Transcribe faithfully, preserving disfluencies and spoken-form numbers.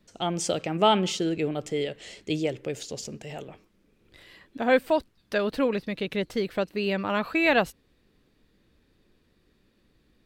ansökan vann tjugohundratio, det hjälper ju förstås inte heller. Det har ju fått otroligt mycket kritik för att V M arrangeras